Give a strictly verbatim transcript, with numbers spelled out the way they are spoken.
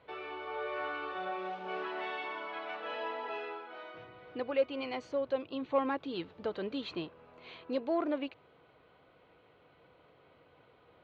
Në buletinin e sotëm informativ do të ndiqni: një burr në Viktorinë